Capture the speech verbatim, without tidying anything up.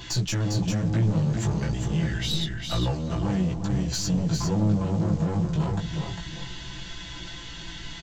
It's a journey you've been on for many years. Along the way, we've seen the growing number of roadblocks.